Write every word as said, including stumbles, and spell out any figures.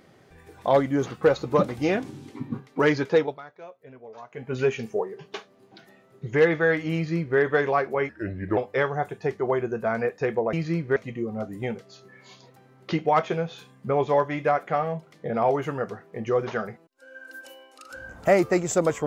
All you do is press the button again, raise the table back up, and it will lock in position for you. Very, very easy, very, very lightweight, and you don't ever have to take the weight of the dinette table like easy like you do in other units. Keep watching us, Miller's R V dot com, and always remember, enjoy the journey. Hey, thank you so much for